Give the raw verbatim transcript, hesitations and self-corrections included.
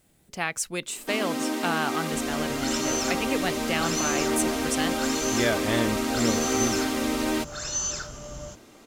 tax, which failed uh, on this ballot initiative. I think it went down by six percent. Yeah, and, you know,